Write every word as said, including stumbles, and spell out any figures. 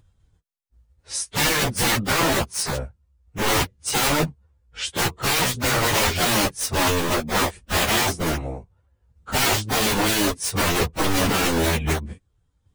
Стоит задуматься над тем, что каждый выражает свою любовь по-разному, каждый имеет свое понимание любви.